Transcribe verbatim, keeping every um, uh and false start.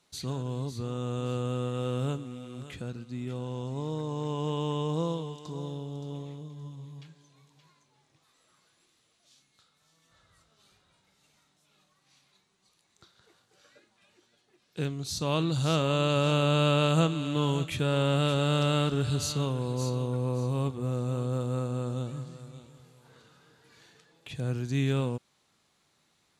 حسابم کردی آقا. امسال هم نوکر حسابم کردی آقا.